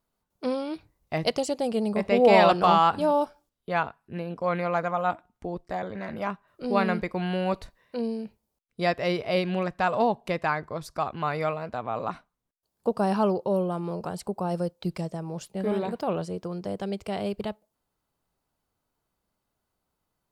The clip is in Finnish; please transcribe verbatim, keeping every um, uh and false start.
Mm. Että et jos jotenkin niinku et huono. Ei kelpaa. Joo. Ja niinku on jollain tavalla puutteellinen ja mm. huonompi kuin muut. Mm. Ja että ei, ei mulle täällä ole ketään, koska mä oon jollain tavalla... Kuka ei halua olla mun kanssa, kuka ei voi tykätä musta. Ja on niinku tollaisia tunteita, mitkä ei pidä